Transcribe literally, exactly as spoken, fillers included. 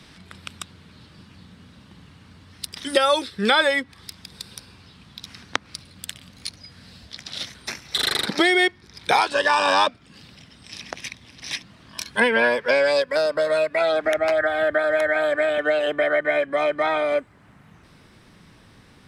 No, nothing. Beep beep. That's a got up.